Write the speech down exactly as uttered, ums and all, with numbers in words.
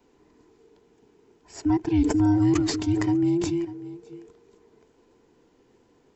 смотреть новые русские комедии